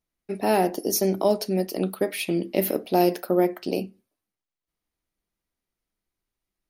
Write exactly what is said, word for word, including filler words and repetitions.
Tampered is an ultimate encryption if applied correctly.